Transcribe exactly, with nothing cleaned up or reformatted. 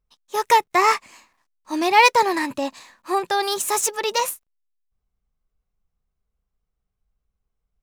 よかった。褒められたのなんて本当に久しぶりです。